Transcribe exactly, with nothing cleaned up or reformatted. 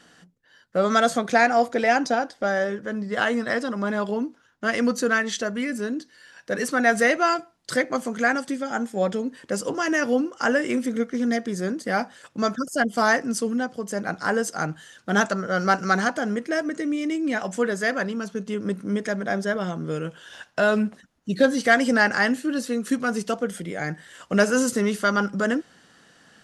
Weil wenn man das von klein auf gelernt hat, weil wenn die eigenen Eltern um einen herum, ne, emotional nicht stabil sind, dann ist man ja selber, trägt man von klein auf die Verantwortung, dass um einen herum alle irgendwie glücklich und happy sind, ja. Und man passt sein Verhalten zu hundert Prozent an alles an. Man hat dann, man, man hat dann Mitleid mit demjenigen, ja, obwohl der selber niemals mit dir, mit Mitleid mit einem selber haben würde. Ähm, Die können sich gar nicht in einen einfühlen, deswegen fühlt man sich doppelt für die ein. Und das ist es nämlich, weil man übernimmt